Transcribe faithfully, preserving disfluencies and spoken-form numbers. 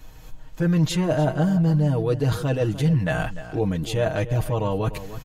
فمن شاء آمن ودخل الجنة، ومن شاء كفر وكفر.